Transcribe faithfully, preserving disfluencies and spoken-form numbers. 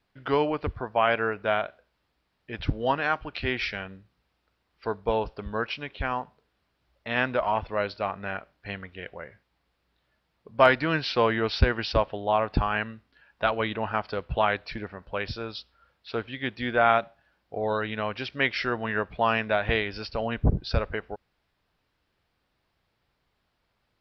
go with a provider that it's one application for both the merchant account and the authorized dot net payment gateway. By doing so, you'll save yourself a lot of time. That way you don't have to apply two different places. So if you could do that, or you know, just make sure when you're applying that, hey, is this the only set of paperwork